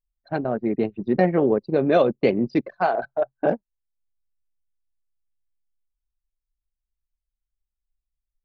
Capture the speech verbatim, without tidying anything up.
看到这个电视剧，但是我这个没有点进去看。